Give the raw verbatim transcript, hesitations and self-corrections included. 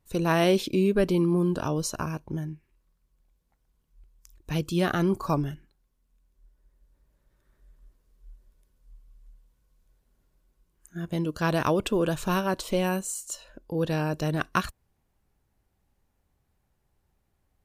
Vielleicht über den Mund ausatmen. Bei dir ankommen. Wenn du gerade Auto oder Fahrrad fährst oder deine Acht